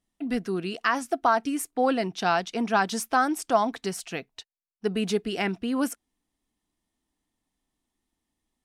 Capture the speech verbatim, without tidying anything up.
Bhiduri as the party's poll in charge in Rajasthan's Tonk district. The B J P M P was